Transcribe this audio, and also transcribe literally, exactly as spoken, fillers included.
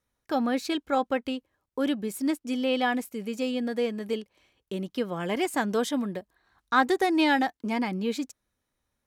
Commercial property ഒരു business ജില്ലയിലാണ് സ്ഥിതിചെയ്യുന്നത് എന്നതിൽ എനിക്ക് വളരെ സന്തോഷമുണ്ട്; അതുതന്നെയാണ് ഞാൻ അന്വേഷിച്ചതും.